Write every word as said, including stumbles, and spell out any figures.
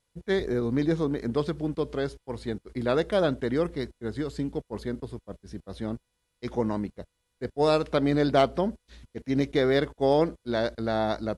de dos mil diez en doce punto tres por ciento y la década anterior que creció cinco por ciento su participación económica. Te puedo dar también el dato que tiene que ver con la, la, la